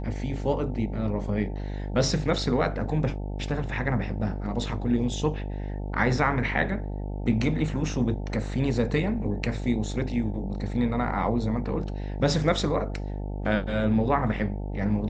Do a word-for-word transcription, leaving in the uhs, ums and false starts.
في فائض يبقى الرفاهيه. بس في نفس الوقت اكون بشتغل في حاجه انا بحبها. انا بصحى كل يوم الصبح عايز اعمل حاجه بتجيب لي فلوس وبتكفيني ذاتيا وبتكفي اسرتي وبتكفيني ان انا اعول زي ما انت قلت. بس في نفس الوقت آه، الموضوع انا بحبه، يعني الموضوع